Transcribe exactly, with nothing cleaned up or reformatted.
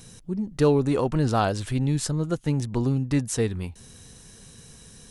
Wouldn't Dilworthy open his eyes if he knew some of the things Balloon did say to me?